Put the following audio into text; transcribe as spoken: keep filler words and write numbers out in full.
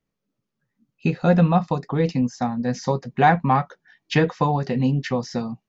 He heard a muffled grating sound and saw the black mark jerk forward an inch or so.